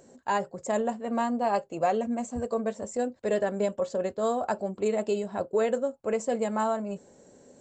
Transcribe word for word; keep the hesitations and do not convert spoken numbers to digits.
a escuchar las demandas, a activar las mesas de conversación, pero también, por sobre todo, a cumplir aquellos acuerdos. Por eso el llamado al Ministerio